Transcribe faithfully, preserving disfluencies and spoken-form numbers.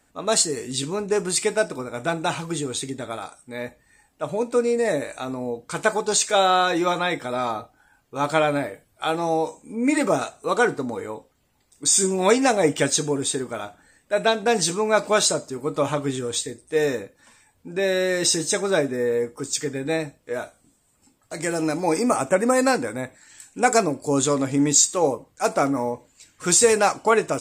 まあ、まして自分でぶつけたってことがだんだん白状してきたからね。だから本当にね、あの、片言しか言わないから、わからない。あの、見ればわかると思うよ。すごい長いキャッチボールしてるから。だ, だんだん自分が壊したっていうことを白状してって、で、接着剤でくっつけてね、いや、開けられない。もう今当たり前なんだよね。中の工場の秘密と、あとあの、不正な壊れた